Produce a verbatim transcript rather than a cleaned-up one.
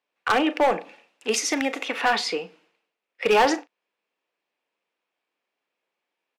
Αν λοιπόν είστε σε μια τέτοια φάση, χρειάζεται